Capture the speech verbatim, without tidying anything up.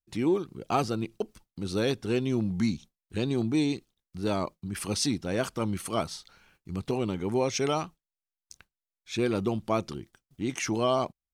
טיול, ואז אני, אופ, מזהה את רניום בי. רניום בי זה המפרסית, היחטה המפרס, עם התורן הגבוה שלה, של אדום פטריק. היא קשורה